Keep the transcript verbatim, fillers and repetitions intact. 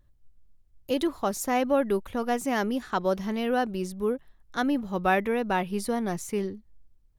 এইটো সঁচাই বৰ দুখ লগা যে আমি সাৱধানে ৰোৱা বীজবোৰ আমি ভবাৰ দৰে বাঢ়ি যোৱা নাছিল।